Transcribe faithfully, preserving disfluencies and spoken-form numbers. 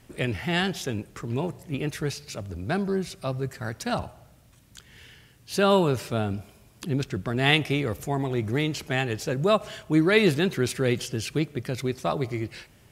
enhance and promote the interests of the members of the cartel. So if um, Mister Bernanke, or formerly Greenspan, had said, well, we raised interest rates this week because we thought we could